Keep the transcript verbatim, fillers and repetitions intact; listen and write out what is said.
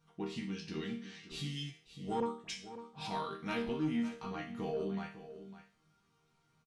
what he was doing. He worked hard, and I believe my goal, my goal,